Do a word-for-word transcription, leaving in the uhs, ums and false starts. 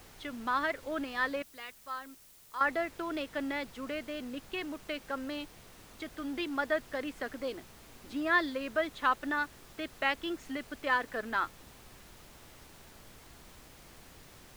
च माहर होने आह्‌ले प्लेटफार्म आर्डर ढोने कन्नै जुड़े दे निक्के मुट्टे कम्में च तुं'दी मदद करी सकदे न, जि'यां लेबल छापना ते पैकिंग स्लिप त्यार करना।